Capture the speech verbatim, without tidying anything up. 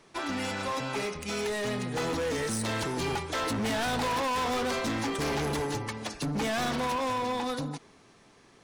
Lo único que quiero es tú, mi amor, tú, mi amor.